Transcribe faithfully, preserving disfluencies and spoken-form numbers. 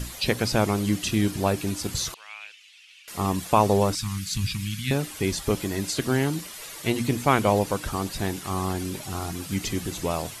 check us out on YouTube, like and subscribe. Um, follow us on social media, Facebook and Instagram. And you can find all of our content on um, YouTube as well.